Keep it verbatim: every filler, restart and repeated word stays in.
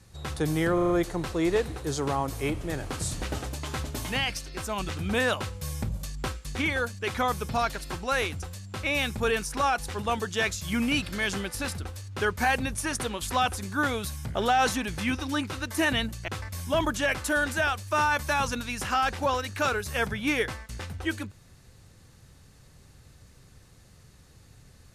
to nearly completed is around eight minutes. Next, it's on to the mill. Here, they carve the pockets for blades and put in slots for Lumberjack's unique measurement system. Their patented system of slots and grooves allows you to view the length of the tenon. Lumberjack turns out five thousand of these high-quality cutters every year. You can